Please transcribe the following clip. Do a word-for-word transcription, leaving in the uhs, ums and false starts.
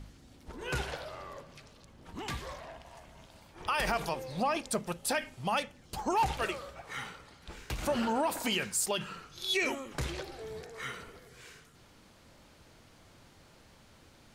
I have a right to protect my property from ruffians like you!